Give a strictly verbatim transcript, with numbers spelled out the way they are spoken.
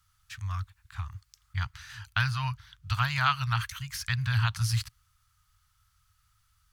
Mark kam. Ja, also drei Jahre nach Kriegsende hatte sich